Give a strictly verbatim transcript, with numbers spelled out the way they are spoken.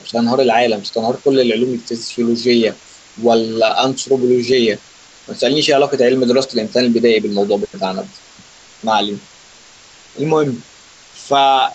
ستنهار العالم، ستنهار كل العلوم الفسيولوجيه والانثروبولوجيه. ما تسالنيش ايه علاقه علم دراسه الانسان البدائي بالموضوع بتاعنا ده، ما علينا. المهم ف